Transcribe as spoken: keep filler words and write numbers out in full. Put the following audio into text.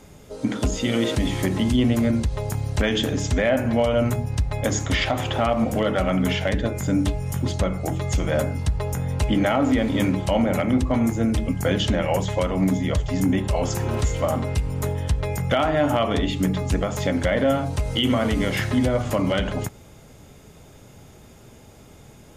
interessiere ich mich für diejenigen, welche es werden wollen, es geschafft haben oder daran gescheitert sind, Fußballprofi zu werden. Wie nah sie an ihren Traum herangekommen sind und welchen Herausforderungen sie auf diesem Weg ausgesetzt waren. Daher habe ich mit Sebastian Geider, ehemaliger Spieler von Waldhof